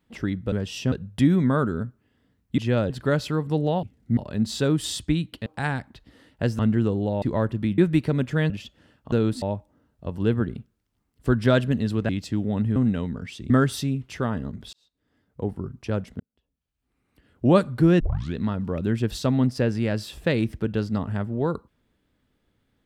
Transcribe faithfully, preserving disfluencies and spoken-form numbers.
tree, but has shown do murder, you judge transgressor of the law, and so speak and act as under the law who are to be. You have become a transgressor of those law of liberty. For judgment is without to one who knows no mercy. Mercy triumphs over judgment. What good is it, my brothers, if someone says he has faith but does not have work?